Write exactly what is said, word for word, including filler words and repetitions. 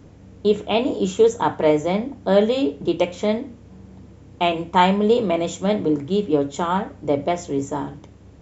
If any issues are present, early detection and timely management will give your child the best result